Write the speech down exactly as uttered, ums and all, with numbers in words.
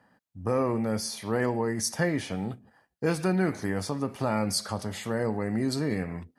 Bowness railway station is the nucleus of the planned Scottish Railway Museum.